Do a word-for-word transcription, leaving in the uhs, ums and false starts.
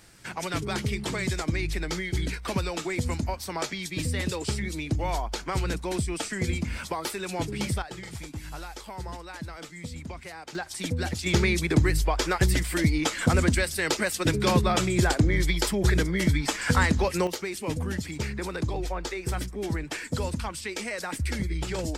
And when I'm back in Quaid and I'm making a movie, come a long way from ops on my B B saying they'll shoot me. Raw, man wanna go yours truly, but I'm still in one piece like Luffy. I like calm, I don't like nothing bougie. Bucket out, black tea, black G, maybe the Ritz, but nothing too fruity. I never dress to impress, but them girls like me like movies, talking the movies. I ain't got no space for a groupie. They wanna go on dates, that's boring. Girls come straight here, that's coolie. Yo,